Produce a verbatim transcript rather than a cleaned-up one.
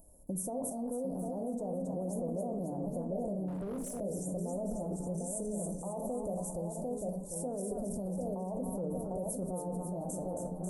And so angry and energetic was the little man that within a brief space the melon patch was a scene of awful devastation. Surrey contained all the fruit that survived the massacre.